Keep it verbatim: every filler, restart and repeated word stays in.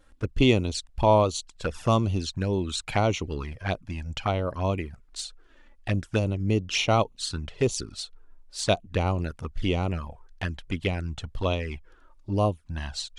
The pianist paused to thumb his nose casually at the entire audience, and then amid shouts and hisses, sat down at the piano and began to play Love Nest.